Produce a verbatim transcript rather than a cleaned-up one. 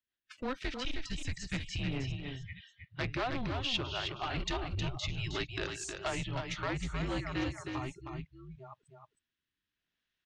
four fifteen to six fifteen. I got a little show that I don't need to be like this. I don't try to be like this. I, I,